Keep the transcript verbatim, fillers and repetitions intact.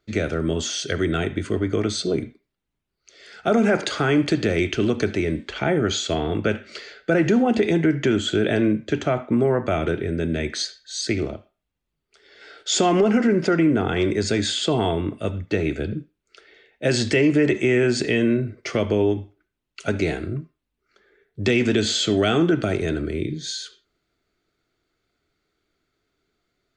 together most every night before we go to sleep. I don't have time today to look at the entire psalm, but, but I do want to introduce it and to talk more about it in the next Selah. Psalm one thirty-nine is a psalm of David, as David is in trouble again. David is surrounded by enemies.